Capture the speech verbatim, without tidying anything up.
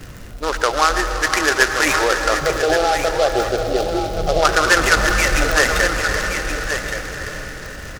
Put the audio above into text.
Nu știu, acum am zis, depinde de frigul ăsta. Săptămâna asta poate să fie. Acum să vedem ce o să fie din zece.